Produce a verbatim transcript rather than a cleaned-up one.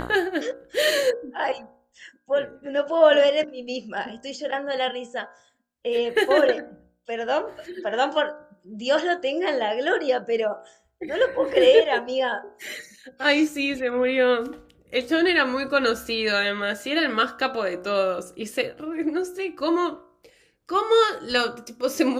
Ay, vol- no puedo volver en mí misma, estoy llorando de la risa. Eh, pobre, perdón, perdón por Dios lo tenga en la gloria, pero no lo puedo creer, amiga. Ay, sí, se murió. El chabón era muy conocido, además, y era el más capo de todos. Y se, re- no sé cómo, cómo lo, tipo, se murió